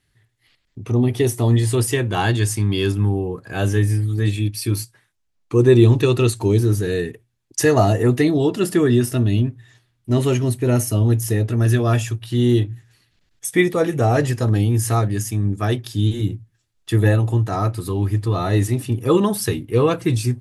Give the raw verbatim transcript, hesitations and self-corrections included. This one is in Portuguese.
Por uma questão de sociedade, assim mesmo, às vezes os egípcios poderiam ter outras coisas, é, sei lá, eu tenho outras teorias também, não só de conspiração, etcétera, mas eu acho que espiritualidade também, sabe? Assim, vai que tiveram contatos ou rituais, enfim, eu não sei. Eu acredito